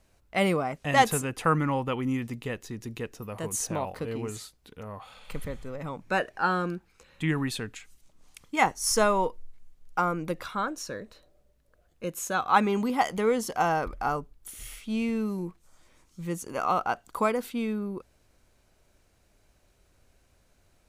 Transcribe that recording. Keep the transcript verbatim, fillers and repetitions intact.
Anyway, and that's, to the terminal that we needed to get to to get to the that's hotel. Small cookies. It was oh. compared to the way home. But um, do your research. Yeah. So, um, the concert itself. I mean, we had there was a a few visit, uh, quite a few.